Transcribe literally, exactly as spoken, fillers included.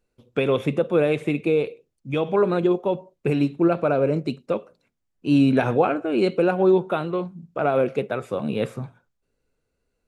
pero sí te podría decir que yo por lo menos yo busco películas para ver en TikTok y las guardo y después las voy buscando para ver qué tal son y eso.